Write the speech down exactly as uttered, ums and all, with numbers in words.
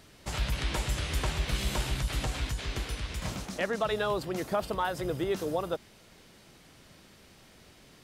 Everybody knows when you're customizing a vehicle, one of the